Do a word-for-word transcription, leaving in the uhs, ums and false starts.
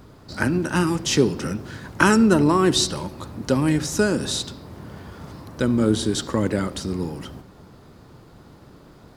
and our children and the livestock die of thirst." Then Moses cried out to the Lord,